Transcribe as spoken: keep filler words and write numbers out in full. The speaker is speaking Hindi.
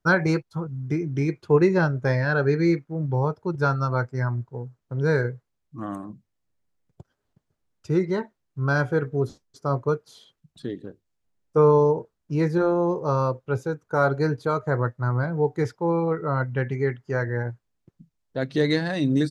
ना डीप थो, डी, डीप थोड़ी जानते हैं यार, अभी भी बहुत कुछ जानना बाकी है हमको, समझे। हाँ। ठीक है, मैं फिर पूछता हूँ कुछ। ठीक है। तो ये जो अ, प्रसिद्ध कारगिल चौक है पटना में, वो किसको डेडिकेट किया गया है? क्या किया गया है, इंग्लिश